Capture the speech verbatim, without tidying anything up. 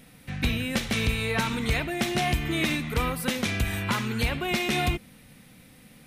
Пирки, а мне бы летние грозы, а мне бы